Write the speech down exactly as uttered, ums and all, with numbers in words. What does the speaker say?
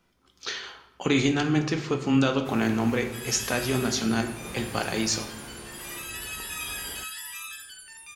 Originalmente fue fundado con el nombre Estadio Nacional El Paraíso.